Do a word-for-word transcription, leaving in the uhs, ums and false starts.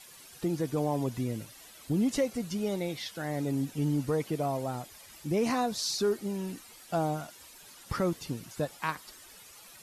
things that go on with D N A. When you take the D N A strand and, and you break it all out, they have certain uh, proteins that act